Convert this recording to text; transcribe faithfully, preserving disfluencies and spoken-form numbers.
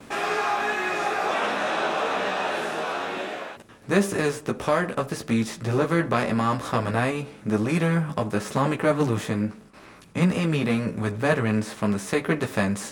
This is the part of the speech delivered by Imam Khamenei, the leader of the Islamic Revolution, in a meeting with veterans from the Sacred Defense